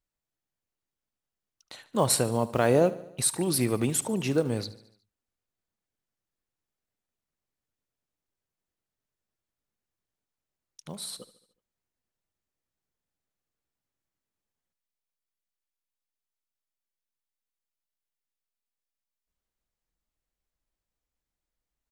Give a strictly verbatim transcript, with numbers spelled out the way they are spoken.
Nossa, é uma praia exclusiva, bem escondida mesmo. Nossa,